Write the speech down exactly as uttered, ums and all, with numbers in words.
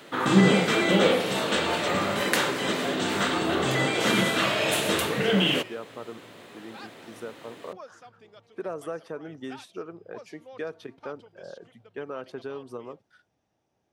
Yaparım, dediğim gibi pizza yaparım falan. Biraz daha kendimi geliştiriyorum. E, çünkü gerçekten e, dükkanı açacağım zaman